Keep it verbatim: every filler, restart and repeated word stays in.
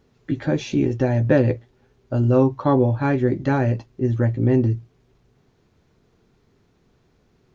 Because she is diabetic, a low carbohydrate diet is recommended.